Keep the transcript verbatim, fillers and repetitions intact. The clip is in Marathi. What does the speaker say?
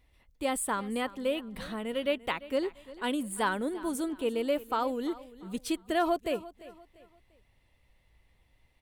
त्या सामन्यातले घाणेरडे टॅकल आणि जाणूनबुजून केलेले फाऊल विचित्र होते.